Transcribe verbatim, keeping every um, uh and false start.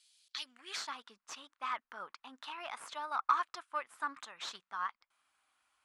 I wish I could take that boat and carry Estrella off to Fort Sumter, she thought.